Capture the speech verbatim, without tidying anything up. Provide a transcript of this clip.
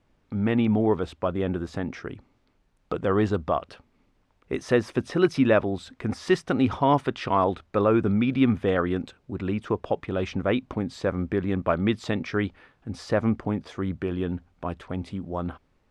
many more of us by the end of the century. But there is a but. It says fertility levels consistently half a child below the median variant would lead to a population of eight point seven billion by mid-century and seven point three billion by twenty one hundred.